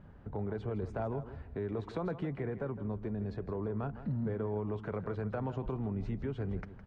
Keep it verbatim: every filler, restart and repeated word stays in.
Congreso del Estado. Eh, los que son aquí en Querétaro pues no tienen ese problema, uh-huh. pero los que representamos otros municipios, en mi